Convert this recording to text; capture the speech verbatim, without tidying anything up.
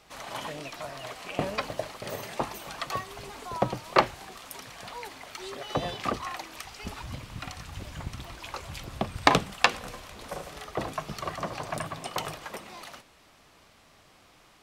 Bring the kayak in. Step in.